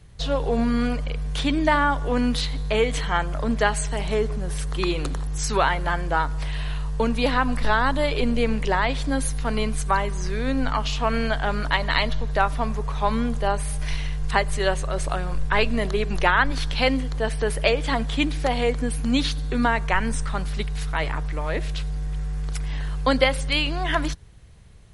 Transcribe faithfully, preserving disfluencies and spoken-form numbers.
um Kinder und Eltern und das Verhältnis gehen zueinander. Und wir haben gerade in dem Gleichnis von den zwei Söhnen auch schon ähm, einen Eindruck davon bekommen, dass, falls ihr das aus eurem eigenen Leben gar nicht kennt, dass das Eltern-Kind-Verhältnis nicht immer ganz konfliktfrei abläuft. Und deswegen habe ich